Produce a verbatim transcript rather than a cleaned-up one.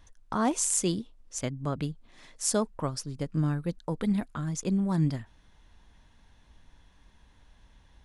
"I see," said Bobby, so crossly that Margaret opened her eyes in wonder.